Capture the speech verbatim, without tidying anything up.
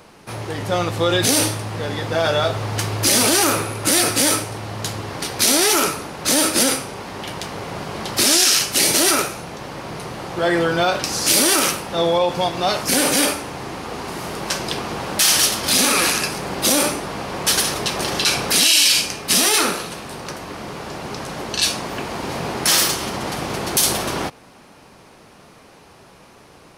Daytona footage. Gotta get that up. Regular nuts. No oil pump nuts.